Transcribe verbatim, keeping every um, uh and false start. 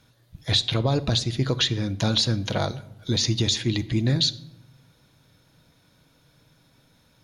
Es troba al Pacífic occidental central: les illes Filipines.